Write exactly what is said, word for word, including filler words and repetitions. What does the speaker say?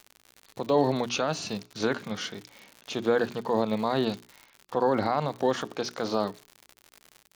По довгому часі, зиркнувши, чи в дверях нікого немає, король Гано пошепки сказав: